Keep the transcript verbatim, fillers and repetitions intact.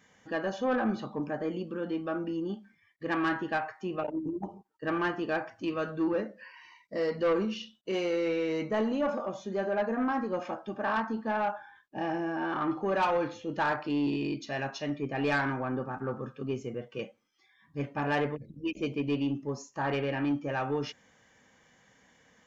da sola, mi sono comprata il libro dei bambini, grammatica attiva uno, grammatica attiva due, eh, Deutsch, e da lì ho, ho studiato la grammatica, ho fatto pratica, eh, ancora ho il sotachi, cioè l'accento italiano quando parlo portoghese, perché per parlare portoghese ti devi impostare veramente la voce